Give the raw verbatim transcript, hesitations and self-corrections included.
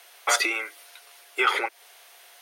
رفتیم یه خونه